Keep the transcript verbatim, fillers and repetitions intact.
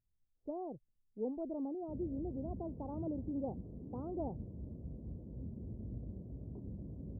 Sir, ஒன்பதரை மணி ஆகி இன்னும் வினாத்தாள் தராமல் இருக்கீங்க. தாங்க.